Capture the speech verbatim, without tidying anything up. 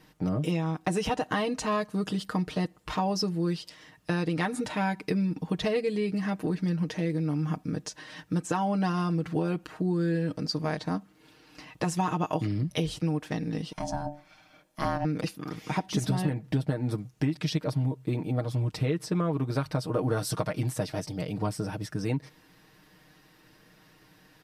Ne? Ja, also ich hatte einen Tag wirklich komplett Pause, wo ich äh, den ganzen Tag im Hotel gelegen habe, wo ich mir ein Hotel genommen habe mit mit Sauna, mit Whirlpool und so weiter. Das war aber auch mhm. echt notwendig. Also ähm, ich habe das du, hast mir, du hast mir so ein Bild geschickt aus dem, irgendwann aus dem Hotelzimmer, wo du gesagt hast, oder oder sogar bei Insta, ich weiß nicht mehr, irgendwo hast du, habe ich es gesehen.